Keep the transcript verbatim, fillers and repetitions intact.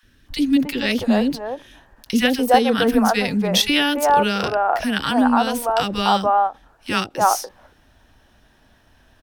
Nicht mit gerechnet. Ich dachte tatsächlich am Anfang, es wäre irgendwie ein Scherz oder keine Ahnung was, aber ja, es